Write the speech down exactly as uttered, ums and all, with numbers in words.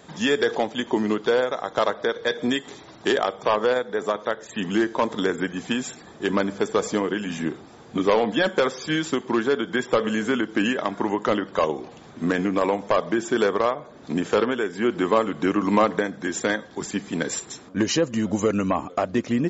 qu'il y ait des conflits communautaires à caractère ethnique et à travers des attaques ciblées contre les édifices et manifestations religieuses. Nous avons bien perçu ce projet de déstabiliser le pays en provoquant le chaos. Mais nous n'allons pas baisser les bras ni fermer les yeux devant le déroulement d'un dessein aussi funeste. Le chef du gouvernement a décliné